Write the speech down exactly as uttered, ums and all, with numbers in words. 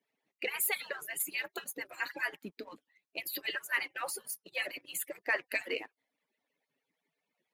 Crece en los desiertos de baja altitud, en suelos arenosos y arenisca calcárea.